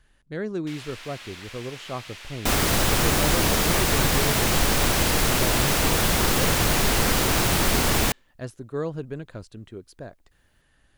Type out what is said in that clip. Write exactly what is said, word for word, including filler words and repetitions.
Mary Louise reflected with a little shock of pain that they never as the girl had been accustomed to expect.